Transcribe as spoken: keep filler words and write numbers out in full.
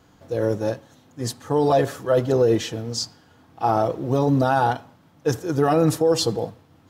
there that these pro-life regulations uh, will not, they're unenforceable.